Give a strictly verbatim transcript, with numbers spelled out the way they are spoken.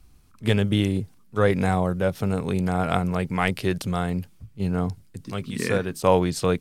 going to be right now are definitely not on, like, my kid's mind, you know? It, like you yeah. said, it's always, like,